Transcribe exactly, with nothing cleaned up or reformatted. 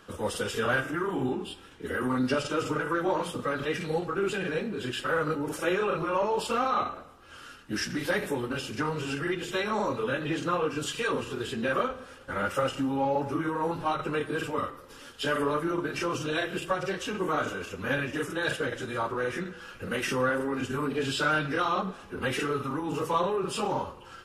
Of course, there still have to be rules. If everyone just does whatever he wants, the plantation won't produce anything. This experiment will fail and we'll all starve. You should be thankful that Mister Jones has agreed to stay on, to lend his knowledge and skills to this endeavor, and I trust you will all do your own part to make this work. Several of you have been chosen to act as project supervisors, to manage different aspects of the operation, to make sure everyone is doing his assigned job, to make sure that the rules are followed, and so on.